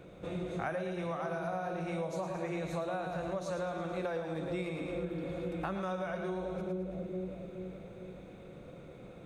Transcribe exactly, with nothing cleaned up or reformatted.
عليه وعلى آله وصحبه صلاة وسلاما إلى يوم الدين. أما بعد،